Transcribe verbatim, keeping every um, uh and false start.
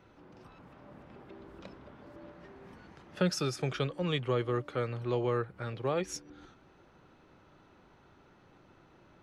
Thanks to this function, only driver can lower and rise.